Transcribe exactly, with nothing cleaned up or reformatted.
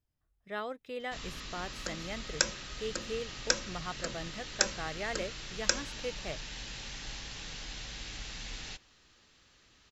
राउरकेला इस्पात संयंत्र के खेल उप महाप्रबंधक का कार्यालय यहाँ स्थित है।